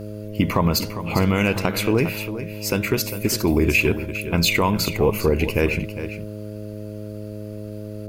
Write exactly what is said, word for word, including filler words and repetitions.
He promised homeowner tax relief, centrist fiscal leadership, and strong support for education.